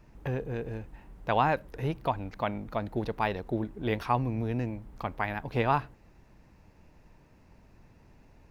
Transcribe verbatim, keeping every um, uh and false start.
เออเออเออแต่ว่าเฮ้ยก่อนก่อนก่อนกูจะไปเดี๋ยวกูเลี้ยงข้าวมึงมื้อนึงก่อนไปนะโอเคป่ะ